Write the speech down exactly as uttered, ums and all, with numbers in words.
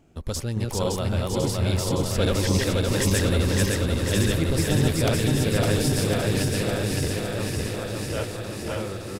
Но посланник Аллаха Иисус